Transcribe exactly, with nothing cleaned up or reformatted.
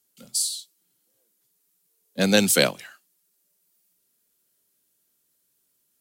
and then failure.